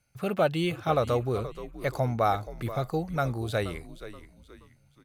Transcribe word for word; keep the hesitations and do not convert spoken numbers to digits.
बेफोरबादि हालोदावबो एखम्बा बिफाखौ नांगौ जायो।